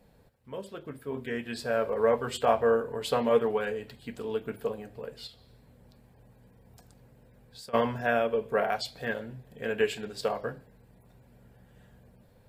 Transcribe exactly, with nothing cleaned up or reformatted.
Most liquid fill gauges have a rubber stopper or some other way to keep the liquid filling in place. Some have a brass pin in addition to the stopper.